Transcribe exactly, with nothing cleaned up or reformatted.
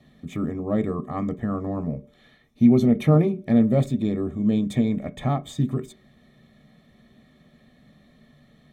and writer on the paranormal. He was an attorney and investigator who maintained a top secret